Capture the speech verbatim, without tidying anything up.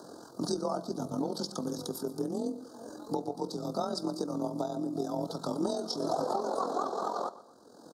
אמרתי לו, אל תדאג, אני לא רוצה שתקבל התקף לב בני, בוא בוא בוא תירגע, הזמנתי לנו ארבעה ימים ביערות הכרמל, שיחכו.